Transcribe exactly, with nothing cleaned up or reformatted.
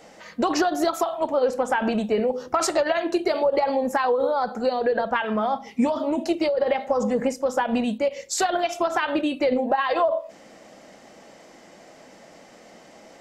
Donc je dis faut nous prendre responsabilité nous parce que l'un quitter modèle moun ça rentrer en dedans parlement, yo nous quitter dans des postes de responsabilité, seule responsabilité nous ba yo